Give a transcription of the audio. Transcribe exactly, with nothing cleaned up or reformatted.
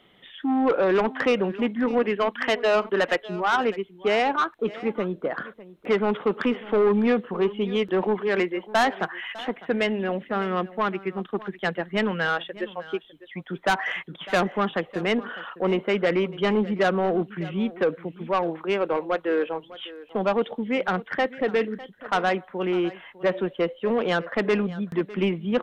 sous euh, l'entrée, donc les bureaux des entraîneurs de la patinoire, les vestiaires et tous les sanitaires. Les entreprises font au mieux pour essayer de rouvrir les espaces. Chaque semaine, on fait un, un point avec les entreprises qui interviennent. On a un chef de chantier qui suit tout ça et qui fait un point chaque semaine. On essaye d'aller bien évidemment au plus vite pour pouvoir ouvrir dans le mois de janvier. On va retrouver un très très bel outil de travail pour les associations et un très bel outil de plaisir